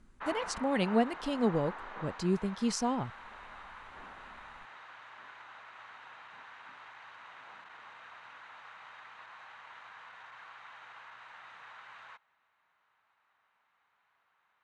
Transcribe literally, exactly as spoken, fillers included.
The next morning, when the king awoke, what do you think he saw?